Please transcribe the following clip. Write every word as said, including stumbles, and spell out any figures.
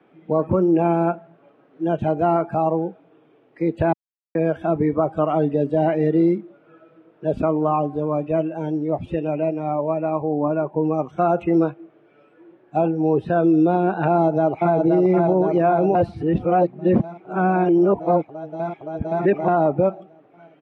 وكنا نتذاكر كتاب الشيخ أبي بكر الجزائري، نسأل الله عز وجل أن يحسن لنا وله ولكم الخاتمة، المسمى هذا الحبيب يا مؤسس الدفاع النقط بطابق